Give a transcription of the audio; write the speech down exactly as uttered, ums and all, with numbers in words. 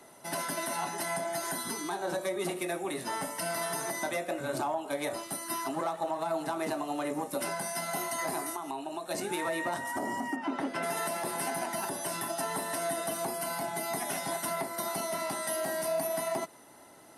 Mana sa kayo bisa kinagulis. Tapi akan ada sawang kagir. Mula ko magayong samay sa mga malibutan. Mama, mama kasi iba-iba.